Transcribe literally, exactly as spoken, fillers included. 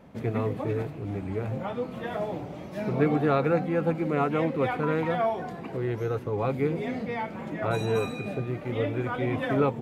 के नाम से उनने लिया है। उनने मुझे आग्रह किया था कि मैं आ जाऊं तो अच्छा रहेगा, तो ये मेरा सौभाग्य है। आज कृष्ण जी की मंदिर की शिला